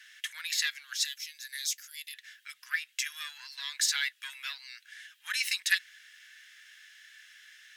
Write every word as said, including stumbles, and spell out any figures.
twenty-seven receptions and has created a great duo alongside Bo Melton. What do you think Ty-